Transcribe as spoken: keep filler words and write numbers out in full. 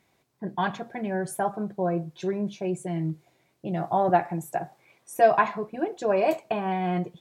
an entrepreneur, self-employed, dream chasing, you know, all of that kind of stuff. So I hope you enjoy it. And